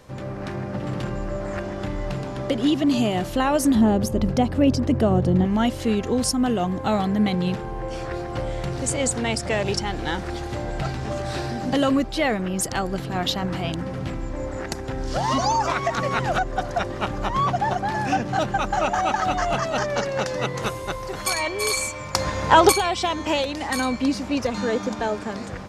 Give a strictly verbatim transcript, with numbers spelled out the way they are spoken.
But even here, flowers and herbs that have decorated the garden and my food all summer long are on the menu. This is the most girly tent now. Along with Jeremy's elderflower champagne. To friends, elderflower champagne and our beautifully decorated bell tent.